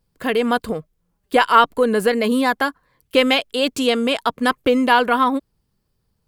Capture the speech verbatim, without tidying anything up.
کھڑے مت ہوں! کیا آپ کو نظر نہیں آتا کہ میں اے ٹی ایم میں اپنا پن ڈال رہا ہوں؟